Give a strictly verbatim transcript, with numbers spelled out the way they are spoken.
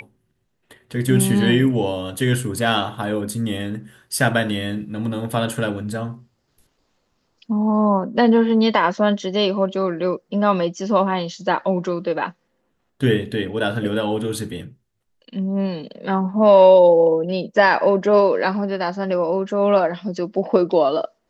这个就取决于嗯，我这个暑假还有今年下半年能不能发得出来文章。哦，那就是你打算直接以后就留，应该我没记错的话，你是在欧洲对吧？对对，我打算留在欧洲这边。嗯，然后你在欧洲，然后就打算留欧洲了，然后就不回国了。